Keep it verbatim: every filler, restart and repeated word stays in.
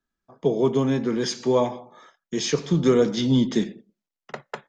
pour redonner de l'espoir et surtout de la dignité.